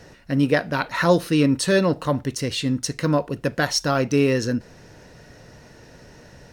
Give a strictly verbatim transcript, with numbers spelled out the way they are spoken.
and you get that healthy internal competition to come up with the best ideas. And